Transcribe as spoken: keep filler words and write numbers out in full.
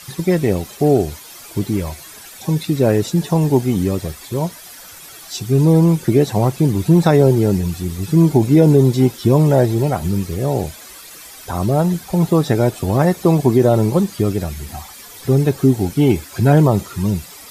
소개되었고 곧이어 청취자의 신청곡이 이어졌죠. 지금은 그게 정확히 무슨 사연이었는지 무슨 곡이었는지 기억나지는 않는데요. 다만 평소 제가 좋아했던 곡이라는 건 기억이 납니다. 그런데 그 곡이 그날만큼은